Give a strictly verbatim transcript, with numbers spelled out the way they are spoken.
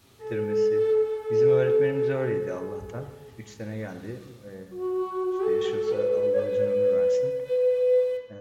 Bizim öğretmenimiz öyleydi Allah'tan. Üç sene geldi. Ee, işte yaşıyorsa Allah uzun ömür versin.